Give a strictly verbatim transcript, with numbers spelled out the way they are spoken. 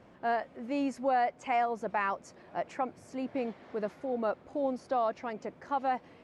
Uh, these were tales about uh, Trump sleeping with a former porn star, trying to cover